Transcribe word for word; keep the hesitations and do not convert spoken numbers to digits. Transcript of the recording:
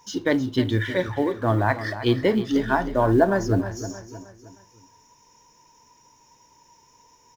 Municipalité de Ferro dans l'Acre et d'Empira dans l'Amazonas.